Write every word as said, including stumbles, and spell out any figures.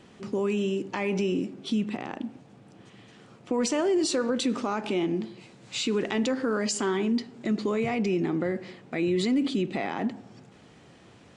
employee I D keypad. For Sally the server to clock in, she would enter her assigned employee I D number by using the keypad.